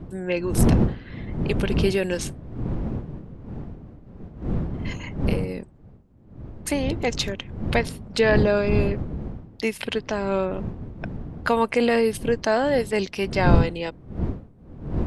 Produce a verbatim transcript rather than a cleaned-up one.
me gusta. Y porque yo no... s- eh, sí, es chévere. Pues yo lo he disfrutado, como que lo he disfrutado desde el que ya venía